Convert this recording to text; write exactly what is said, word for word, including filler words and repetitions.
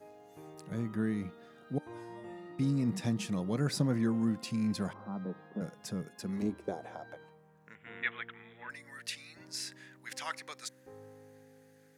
I agree. What, being intentional, what are some of your routines or habits to, to, to make that happen? Mm-hmm. You have like morning routines. We've talked about this